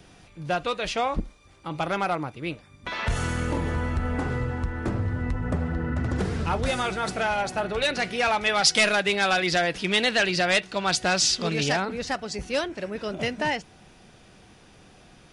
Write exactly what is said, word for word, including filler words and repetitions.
De tot això en parlem ara al matí, vinga. Avui amb els nostres tertulians, aquí a la meva esquerra tinc a l'Elisabet Jiménez. Elisabet, com estàs? Bon curiosa, dia. Curiosa posició, però muy contenta.